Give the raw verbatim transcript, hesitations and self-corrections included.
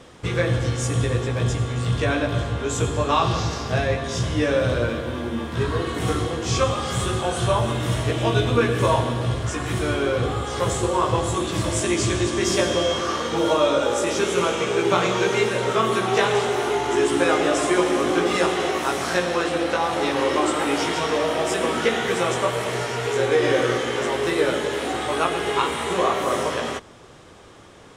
Vivaldi, c'était la thématique musicale de ce programme euh, qui euh, nous démontre que le monde change, se transforme et prend de nouvelles formes. C'est une euh, chanson, un morceau qu'ils ont sélectionné spécialement pour euh, ces Jeux Olympiques de Paris deux mille vingt-quatre. J'espère bien sûr obtenir un très bon résultat et on va voir ce que les juges en auront pensé dans quelques instants. Vous avez euh, présenté euh, le programme à Doha pour la première fois.